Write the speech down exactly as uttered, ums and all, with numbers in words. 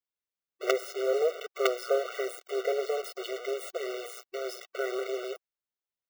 This unit also has intelligence duties and is used primarily